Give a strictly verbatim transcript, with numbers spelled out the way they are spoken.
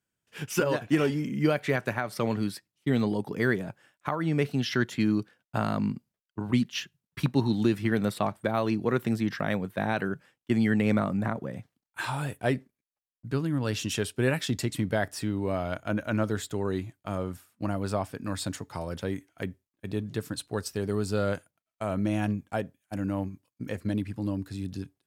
So, yeah. you know, you, you actually have to have someone who's here in the local area. How are you making sure to um, reach people who live here in the Sauk Valley? What are things that you're trying with that or getting your name out in that way? I, I building relationships, but it actually takes me back to uh, an, another story of when I was off at North Central College. I, I, I did different sports there. There was a, a man, I I don't know if many people know him because you did